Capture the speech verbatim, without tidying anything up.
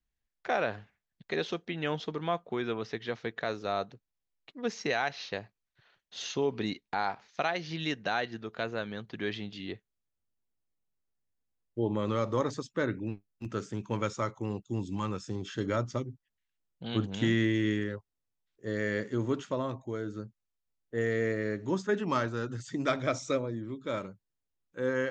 Cara, eu queria sua opinião sobre uma coisa, você que já foi casado. O que você acha sobre a fragilidade do casamento de hoje em dia? Pô, mano, eu adoro essas perguntas, assim, conversar com, com os manos, assim, chegados, sabe? Uhum. Porque é, eu vou te falar uma coisa. É, gostei demais, né, dessa indagação aí, viu, cara?